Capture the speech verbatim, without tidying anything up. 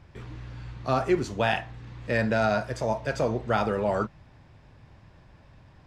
Uh, it was wet, and uh, it's a it's a rather large.